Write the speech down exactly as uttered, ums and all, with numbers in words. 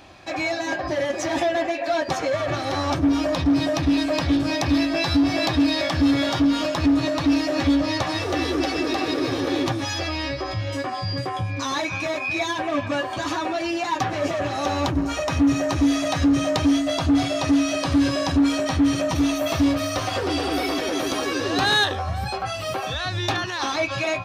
गेला तेरे चढ़ने को छेड़ा आई के क्या नो बता मैया तेरा